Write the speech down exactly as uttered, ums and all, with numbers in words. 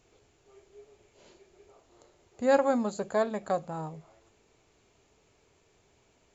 первый музыкальный канал